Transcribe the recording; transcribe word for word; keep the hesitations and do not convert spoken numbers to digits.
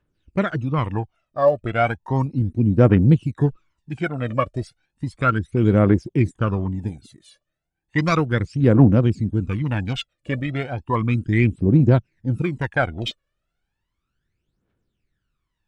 Para ayudarlo a operar con impunidad en México, dijeron el martes fiscales federales estadounidenses. Genaro García Luna, de cincuenta y un años, que vive actualmente en Florida, enfrenta cargos